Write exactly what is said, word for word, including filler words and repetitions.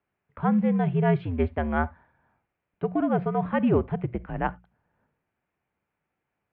完全な避雷針でしたが、ところがその針を立ててから